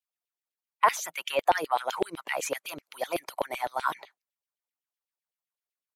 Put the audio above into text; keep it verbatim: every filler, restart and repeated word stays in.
Ässä tekee taivaalla huimapäisiä temppuja lentokoneellaan.